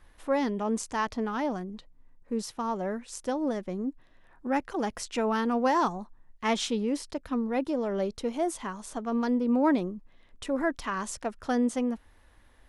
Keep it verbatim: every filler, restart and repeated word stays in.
friend on Staten Island, whose father, still living, recollects Joanna well, as she used to come regularly to his house of a Monday morning to her task of cleansing the